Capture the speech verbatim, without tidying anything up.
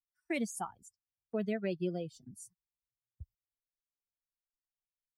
criticized for their regulations.